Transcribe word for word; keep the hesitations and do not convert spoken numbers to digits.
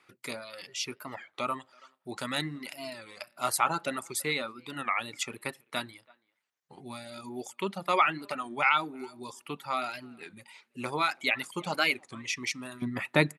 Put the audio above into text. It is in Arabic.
كشركة محترمة، وكمان آآ أسعارها تنافسية دونًا عن الشركات التانية. و وخطوطها طبعًا متنوعة و وخطوطها ال اللي هو يعني خطوطها direct مش مش م محتاج